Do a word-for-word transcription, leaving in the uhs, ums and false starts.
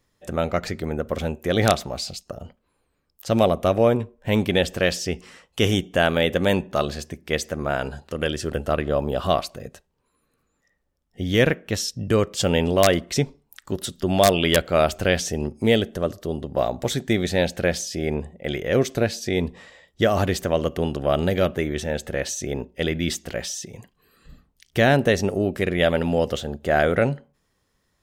tämän kaksikymmentä prosenttia lihasmassastaan. Samalla tavoin henkinen stressi kehittää meitä mentaalisesti kestämään todellisuuden tarjoamia haasteita. Jerkes Dodsonin laiksi kutsuttu malli jakaa stressin miellyttävältä tuntuvaan positiiviseen stressiin, eli eustressiin, ja ahdistavalta tuntuvaan negatiiviseen stressiin, eli distressiin. Käänteisen U-kirjaimen muotoisen käyrän,